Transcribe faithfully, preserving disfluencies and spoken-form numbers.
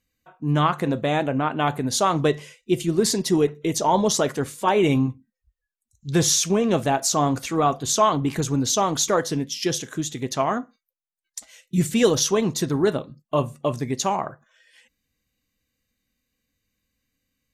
knocking the band, I'm not knocking the song, but if you listen to it, it's almost like they're fighting the swing of that song throughout the song, because when the song starts and it's just acoustic guitar, you feel a swing to the rhythm of, of the guitar.